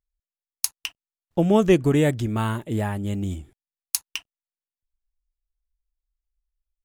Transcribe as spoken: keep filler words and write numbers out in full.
Ũmũthĩ ngũrĩa ngima ya nyeni.